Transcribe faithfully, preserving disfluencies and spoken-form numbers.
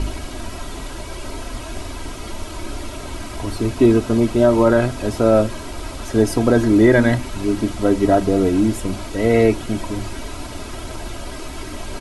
Com certeza, também tem agora essa seleção brasileira, né? Ver o que que vai virar dela aí, sem técnico.